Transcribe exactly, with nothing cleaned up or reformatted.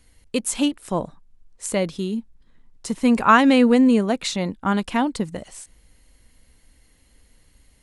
"It's hateful," said he, "to think I may win the election on account of this."